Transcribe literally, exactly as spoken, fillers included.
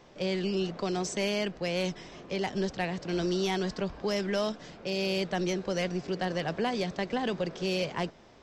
El conocer pues el, nuestra gastronomía, nuestros pueblos, eh, también poder disfrutar de la playa, está claro, porque aquí